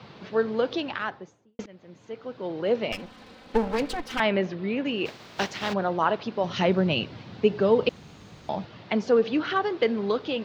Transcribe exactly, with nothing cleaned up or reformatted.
if we're looking at the seasons and cyclical living, the winter time is really a time when a lot of people hibernate. They go in. And so if you haven't been looking